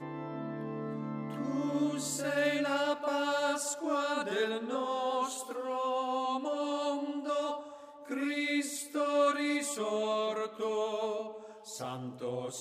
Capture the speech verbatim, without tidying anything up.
Tu sei la Pasqua del nostro mondo, Cristo risorto, Santo